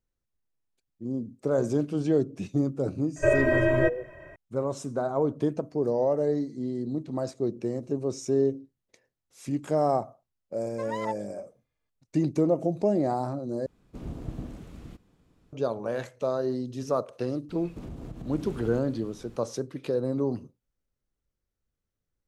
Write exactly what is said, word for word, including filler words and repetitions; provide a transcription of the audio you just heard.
em trezentos e oitenta, nem sei mais como é, velocidade, a oitenta por hora e, e muito mais que oitenta, e você fica é, tentando acompanhar, né? De alerta e desatento muito grande. Você está sempre querendo